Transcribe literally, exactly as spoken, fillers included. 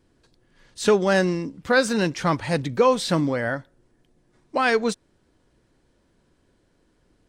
So when President Trump had to go somewhere, why, it was